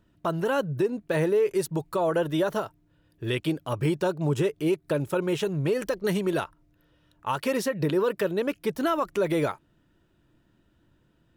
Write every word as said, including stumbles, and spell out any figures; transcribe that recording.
पंद्रह दिन पहले इस बुक का ऑर्डर दिया था, लेकिन अभी तक मुझे एक कन्फ़र्मेशन मेल तक नहीं मिला। आखिर इसे डिलीवर करने में कितना वक्त लगेगा?